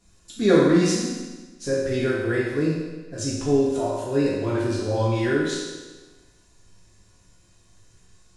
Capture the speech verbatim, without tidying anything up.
"Be a reason," said Peter gravely, as he pulled thoughtfully at one of his long ears.